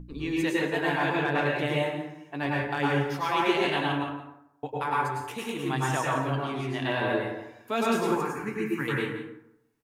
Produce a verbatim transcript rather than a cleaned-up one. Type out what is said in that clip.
use it, and then I went back again, and I, I tried it, and I'm, well, I was kicking myself for not using it earlier. First of all, it's completely free.